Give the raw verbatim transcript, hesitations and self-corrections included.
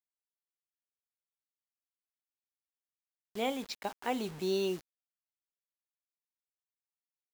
лялечка алибей